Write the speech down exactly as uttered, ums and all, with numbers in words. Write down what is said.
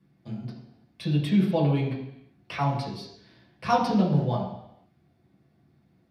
to the two following counters. Counter number one.